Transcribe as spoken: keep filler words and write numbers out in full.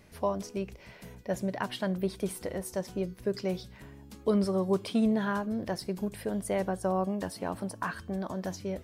vor uns liegt, das mit Abstand Wichtigste ist, dass wir wirklich unsere Routinen haben, dass wir gut für uns selber sorgen, dass wir auf uns achten und dass wir